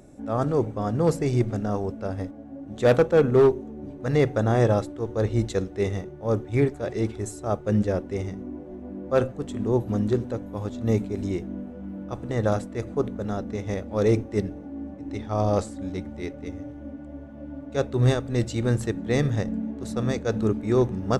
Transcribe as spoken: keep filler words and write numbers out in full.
दानों बानों से ही बना होता है। ज़्यादातर लोग बने बनाए रास्तों पर ही चलते हैं और भीड़ का एक हिस्सा बन जाते हैं, पर कुछ लोग मंजिल तक पहुंचने के लिए अपने रास्ते खुद बनाते हैं और एक दिन इतिहास लिख देते हैं। क्या तुम्हें अपने जीवन से प्रेम है तो समय का दुरुपयोग मत